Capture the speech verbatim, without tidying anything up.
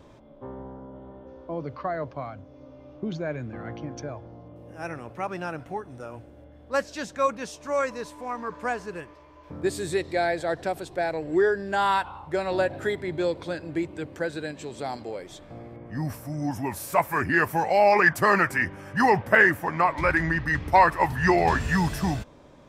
Oh, the cryopod. Who's that in there? I can't tell. I don't know. Probably not important, though. Let's just go destroy this former president. This is it, guys. Our toughest battle. We're not gonna let creepy Bill Clinton beat the presidential zomboys. You fools will suffer here for all eternity. You will pay for not letting me be part of your YouTube.